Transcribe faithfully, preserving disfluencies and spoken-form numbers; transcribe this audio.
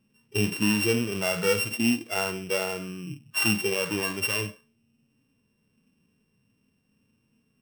inclusion and diversity and um, keeping everyone the same.